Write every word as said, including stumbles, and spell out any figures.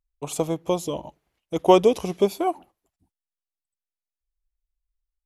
Je savais pas ça. Et quoi d'autre je peux faire?